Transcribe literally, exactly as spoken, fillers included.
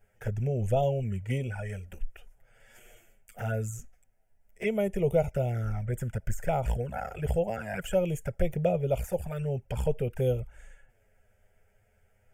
קדמו ובאו מגיל הילדות. אז אם הייתי לוקח את ה, בעצם את הפסקה האחרונה, לכאורה היה אפשר להסתפק בה ולחסוך לנו פחות או יותר